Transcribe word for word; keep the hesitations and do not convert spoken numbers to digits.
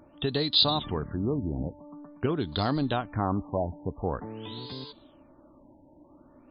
up-to-date software for your unit, go to Garmin dot com slash support.